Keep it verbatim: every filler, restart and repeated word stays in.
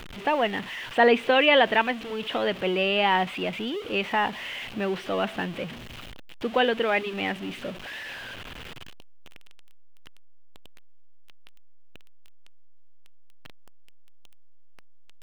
Está buena. O sea, la historia, la trama es mucho de peleas y así. Esa me gustó bastante. ¿Tú cuál otro anime has visto?